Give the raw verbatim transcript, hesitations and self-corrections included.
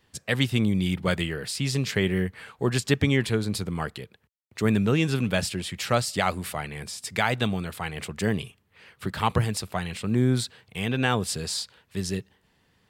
Everything you need, whether you're a seasoned trader or just dipping your toes into the market. Join the millions of investors who trust Yahoo Finance to guide them on their financial journey. For comprehensive financial news and analysis, visit